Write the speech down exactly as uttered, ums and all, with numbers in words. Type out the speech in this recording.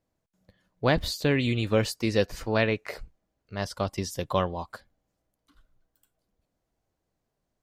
Webster University's athletic mascot is the Gorwok.